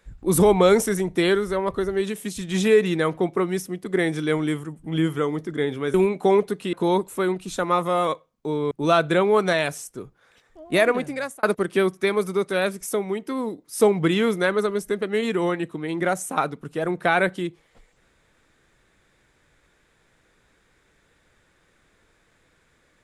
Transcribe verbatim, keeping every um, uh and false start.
os romances inteiros é uma coisa meio difícil de digerir, né? É um compromisso muito grande ler um livro, um livrão muito grande. Mas um conto que foi um que chamava O, o Ladrão Honesto. E era muito engraçado, porque os temas do Dostoiévski são muito sombrios, né? Mas ao mesmo tempo é meio irônico, meio engraçado, porque era um cara que...